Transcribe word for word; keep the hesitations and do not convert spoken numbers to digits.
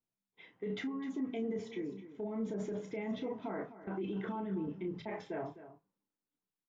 The tourism industry forms a substantial part of the economy in Texel.